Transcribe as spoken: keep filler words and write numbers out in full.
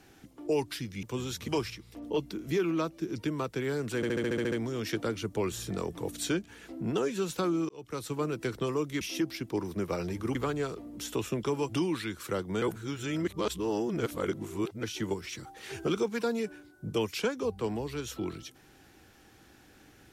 oczywistej pozyskiwości. Od wielu lat tym materiałem zajmują się także polscy naukowcy, no i zostały opracowane technologie przy porównywalnej grupowania stosunkowo dużych fragmentów w właściwościach. No tylko pytanie, do czego to może służyć?